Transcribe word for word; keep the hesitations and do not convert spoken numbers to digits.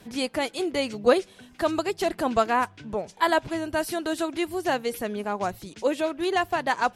Bon, à la présentation d'aujourd'hui, vous avez Samira Wafi. Aujourd'hui, la Fada a